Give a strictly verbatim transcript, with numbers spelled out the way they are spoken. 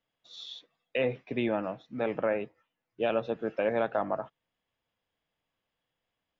los escribanos del rey y a los secretarios de la cámara.